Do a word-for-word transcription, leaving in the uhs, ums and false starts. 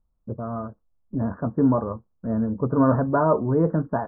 بتاع يعني خمسين مرة، يعني من كتر ما أنا بحبها. وهي كانت ساعة